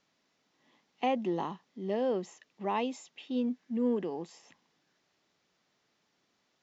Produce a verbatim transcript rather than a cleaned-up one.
Edla loves Rice Pin Noodles